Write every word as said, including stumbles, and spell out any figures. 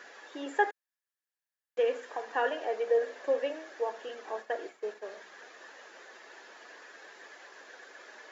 He subsequently there is compelling evidence proving walking outside is safer.